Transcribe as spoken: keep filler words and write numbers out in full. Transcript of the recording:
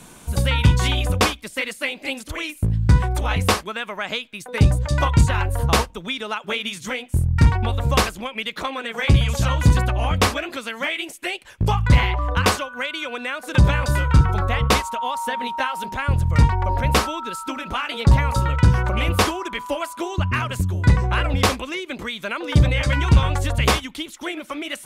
There's eighty G's a week to say the same things twice. Twice, whatever, I hate these things. Fuck shots, I hope the weed'll outweigh these drinks. Motherfuckers want me to come on their radio shows just to argue with them cause their ratings stink? Fuck that! I joke radio announcer to bouncer. From that bitch to all seventy thousand pounds of her. From principal to the student body and counselor. From in school to before school or out of school. I don't even believe in breathing. I'm leaving air in your lungs just to hear you keep screaming for me to